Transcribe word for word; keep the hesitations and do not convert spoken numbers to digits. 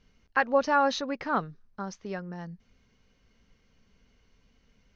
"At what hour shall we come?" asked the young man.